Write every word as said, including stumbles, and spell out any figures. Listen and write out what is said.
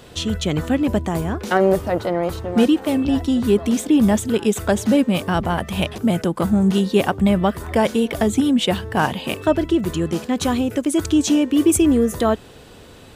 Jennifer ने बताया, मेरी फैमिली की ये तीसरी नस्ल इस कस्बे में आबाद है। मैं तो कहूँगी ये अपने वक्त का एक अजीम शाहकार है। खबर की वीडियो देखना चाहें तो विजिट कीजिए B B C news dot